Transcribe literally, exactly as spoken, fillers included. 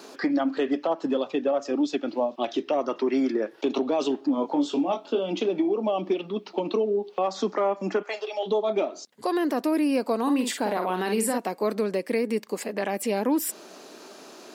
Când ne-am creditat de la Federația Rusă pentru a achita datoriile pentru gazul consumat, în cele din urmă am pierdut controlul asupra întreprinderii Moldova Gaz. Comentatorii economici care au analizat acordul de credit cu Federația Rusă